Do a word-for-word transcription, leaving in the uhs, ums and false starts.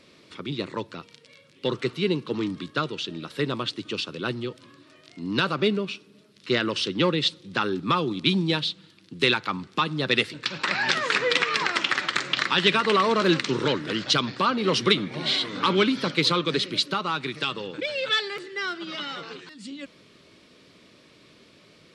Familia Roca, porque tienen como invitados en la cena más dichosa del año nada menos que a los señores Dalmau y Viñas de la campaña benéfica. Ha llegado la hora del turrón, el champán y los brindis. Abuelita, que es algo despistada, ha gritado... ¡Vivan los novios!